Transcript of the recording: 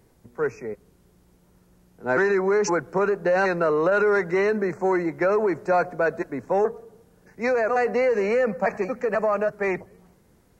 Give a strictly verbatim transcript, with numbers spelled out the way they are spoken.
Appreciate it. And I really wish you would put it down in the letter again before you go. We've talked about this before. You have no idea the impact you can have on other people.